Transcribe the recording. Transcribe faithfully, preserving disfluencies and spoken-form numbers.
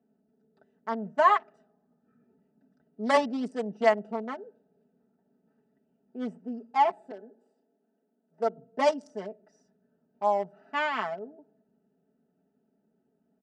And that, ladies and gentlemen, is the essence, the basics of how